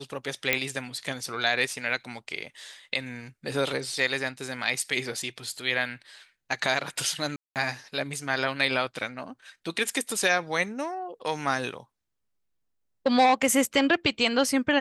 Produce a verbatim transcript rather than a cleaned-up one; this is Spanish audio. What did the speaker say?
sus propias playlists de música en los celulares y no era como que en esas redes sociales de antes de MySpace o así, pues estuvieran a cada rato sonando la, la misma, la una y la otra, ¿no? ¿Tú crees que esto sea bueno o malo? Como que se estén repitiendo siempre